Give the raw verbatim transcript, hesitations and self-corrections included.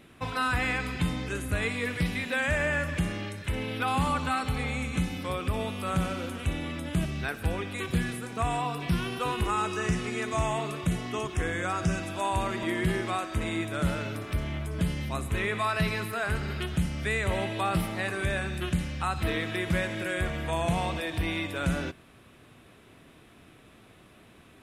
Komna hem, det säger vi till dem. Klart att vi förlåter. När folk i tusental, de hade ingen val. Då köandet var ljuva tider. Fast det var länge sen. Vi hoppas ännu än att det blir bättre vad det lider.